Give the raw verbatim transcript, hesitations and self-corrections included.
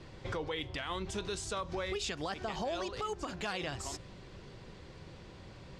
make a way down to the subway. We should let the Holy Poopa guide us.